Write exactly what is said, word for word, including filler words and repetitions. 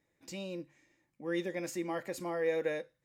We're either going to see Marcus Mariota